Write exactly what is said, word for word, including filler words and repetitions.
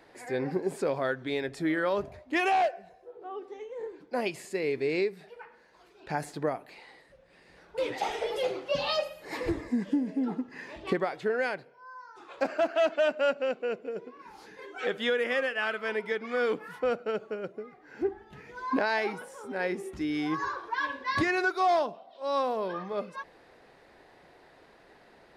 It's so hard being a two-year-old. Get it! Oh, dang it. Nice save, Ave. Pass to Brock. Okay, Brock, turn around. If you would have hit it, that would have been a good move. Nice, nice, D. Get in the goal. Oh, most.